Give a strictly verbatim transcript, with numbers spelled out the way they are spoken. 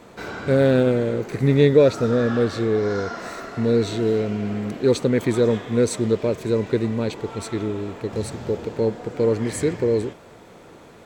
uh, porque ninguém gosta, não é? Mas, uh, mas um, eles também fizeram, na segunda parte, fizeram um bocadinho mais para conseguir, para, conseguir, para, para, para os merecer, para os,